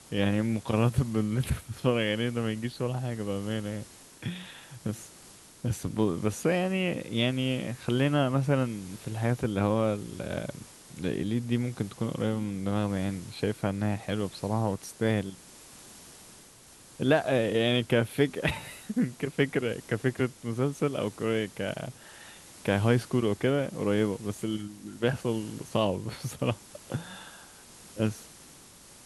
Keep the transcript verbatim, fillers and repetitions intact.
يعني مقارنة باللي انت بتتفرج عليه ده ما يجيش ولا حاجة بأمانة يعني. بس بس ب- بس يعني يعني خلينا مثلا في الحاجات اللي هو ال- الإليت دي ممكن تكون قريبة من دماغنا، يعني شايفها انها حلوة بصراحة وتستاهل. لا يعني كفك كفكرة كفكرة مسلسل او ك ك كهاي سكول او كده قريبة، بس اللي بيحصل صعب بصراحة. بس